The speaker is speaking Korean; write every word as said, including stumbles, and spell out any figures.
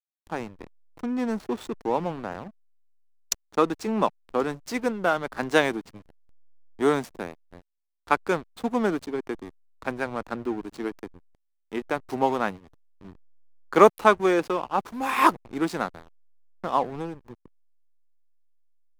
파인데 쿤니는 소스 부어 먹나요? 저도 찍먹. 저는 찍은 다음에 간장에도 찍는 요런 스타일. 네. 가끔 소금에도 찍을 때도 있고 간장만 단독으로 찍을 때도 있고. 일단 부먹은 아닙니다. 음. 그렇다고 해서 아 부먹! 이러진 않아요. 아 오늘은